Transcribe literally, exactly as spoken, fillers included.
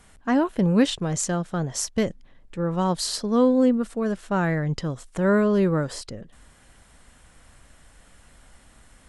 I often wished myself on a spit to revolve slowly before the fire until thoroughly roasted.